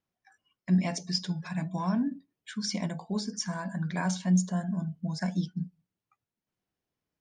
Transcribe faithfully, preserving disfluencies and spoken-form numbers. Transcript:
Im Erzbistum Paderborn schuf sie eine große Zahl an Glasfenstern und Mosaiken.